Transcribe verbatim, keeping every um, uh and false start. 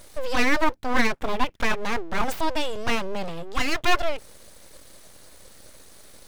ಯಾವತ್ತೂ ಆ ಕ್ರೆಡಿಟ್ ಕಾರ್ಡ್ನ ಬಳಸೋದೇ ಇಲ್ಲ ಅಂದಮೇಲೆ ಯಾಕಾದ್ರೂ